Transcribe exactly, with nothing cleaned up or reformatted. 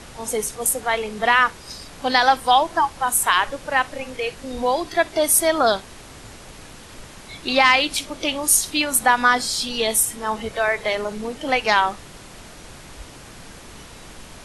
Não sei se você vai lembrar, quando ela volta ao passado para aprender com outra tecelã. E aí, tipo, tem os fios da magia, assim, ao redor dela. Muito legal.